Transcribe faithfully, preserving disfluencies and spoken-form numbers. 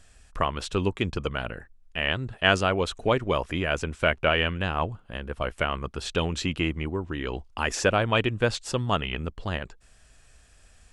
promised to look into the matter, and, as I was quite wealthy, as in fact I am now, and if I found that the stones he gave me were real, I said I might invest some money in the plant.